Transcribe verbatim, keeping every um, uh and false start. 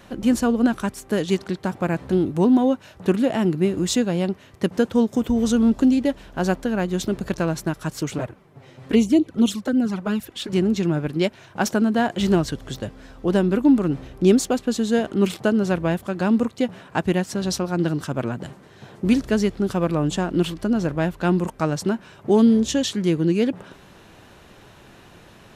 денсаулығына қатысты жеткілікті ақпараттың болмауы түрлі әңгіме, өсек аяң, тіпті толқу туғызуы мүмкін дейді Азаттық радиосының пікірталасына қатысушылар. Президент Нұрсұлтан Назарбаев шілденің жиырма бірінде Астанада жиналыс өткізді. Одан бір күн бұрын неміс баспасөзі Нұрсұлтан Назарбаевқа Гамбургте операция жасалғандығын хабарлады. Билд газетінің хабарлауынша Нұрсұлтан Назарбаев Гамбург қаласына оныншы шілде күні келіп,